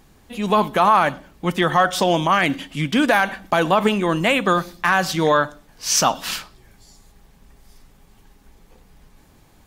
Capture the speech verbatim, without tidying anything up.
you love God with your heart, soul, and mind. You do that by loving your neighbor as yourself.